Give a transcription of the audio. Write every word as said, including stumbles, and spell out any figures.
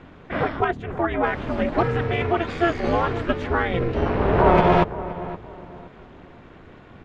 Quick question for you, actually. What does it mean when it says launch the train?